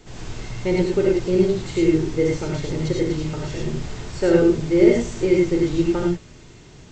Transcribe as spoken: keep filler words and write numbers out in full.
and to put it into this function, into the G function. So this is the G function.